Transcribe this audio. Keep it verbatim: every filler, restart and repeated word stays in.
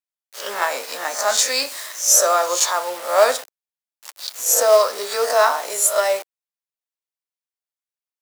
in my in my country, so I will travel abroad. So the yoga is like